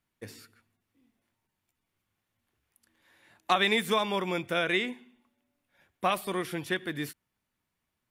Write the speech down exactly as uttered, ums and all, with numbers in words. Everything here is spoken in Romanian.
A venit ziua mormântării, pastorul își începe discuția.